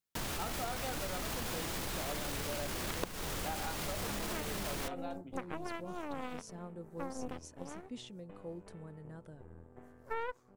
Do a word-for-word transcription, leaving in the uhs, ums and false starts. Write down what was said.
حتی اگر به روش تولید شایان برسید در اهداف ملی پایان رد می‌شود. The sound of voices as the fishermen called to one another.